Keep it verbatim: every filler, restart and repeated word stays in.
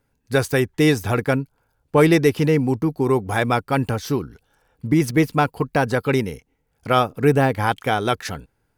जस्तै तेज धड्कन, पहिलेदेखि नै मुटुको रोग भएमा कण्ठ शूल, बिचबिचमा खुट्टा जक्डिने र हृदयाघातका लक्षण।